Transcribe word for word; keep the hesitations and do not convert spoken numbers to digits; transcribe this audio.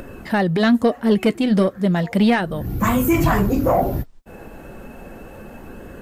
Hal Blanco, al que tildó de malcriado. Parece changuito.